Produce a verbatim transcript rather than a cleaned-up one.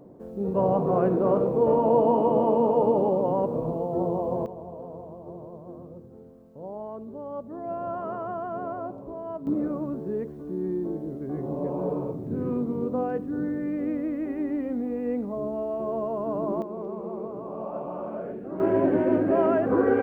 behind the door on the breath of music stealing to thy dreaming heart, to thy dreaming heart.